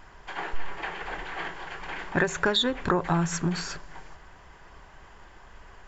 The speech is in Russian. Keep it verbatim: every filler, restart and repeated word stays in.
расскажи про асмус